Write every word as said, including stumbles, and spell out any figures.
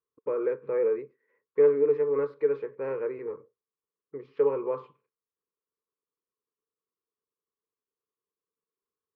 اللي هي الطايرة دي، في ناس بيقولوا شافوا ناس كده شكلها غريبة، مش شبه البشر.